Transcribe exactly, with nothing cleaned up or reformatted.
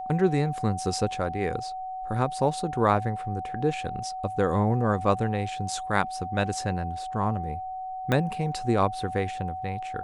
Under the influence of such ideas, perhaps also deriving from the traditions of their own or of other nations' scraps of medicine and astronomy, men came to the observation of nature.